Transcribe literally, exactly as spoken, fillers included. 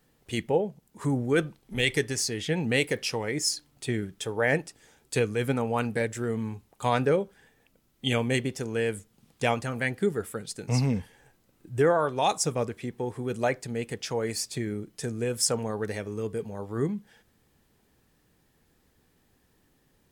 people who would make a decision, make a choice to to rent, to live in a one bedroom condo, you know, maybe to live downtown Vancouver, for instance. Mm-hmm. There are lots of other people who would like to make a choice to to live somewhere where they have a little bit more room.